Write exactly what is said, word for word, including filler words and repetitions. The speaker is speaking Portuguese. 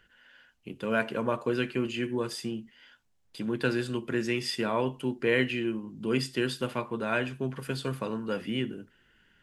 Então é, é uma coisa que eu digo assim, que muitas vezes no presencial tu perde dois terços da faculdade com o professor falando da vida,